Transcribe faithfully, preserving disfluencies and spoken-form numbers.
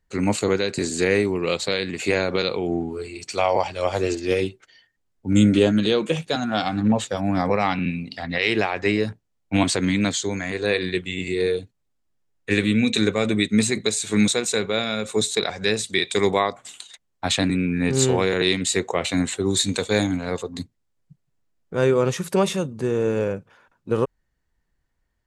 المافيا بدأت ازاي، والرؤساء اللي فيها بدأوا يطلعوا واحدة واحدة ازاي، ومين بيعمل ايه. وبيحكي عن عن المافيا عموما، عبارة عن يعني عيلة عادية. هم مسميين نفسهم عيلة، اللي بي اللي بيموت اللي بعده بيتمسك. بس في المسلسل بقى في وسط الأحداث بيقتلوا بعض عشان إن امم الصغير يمسك، وعشان الفلوس. انت فاهم العلاقات دي. ايوه، انا شفت مشهد آه،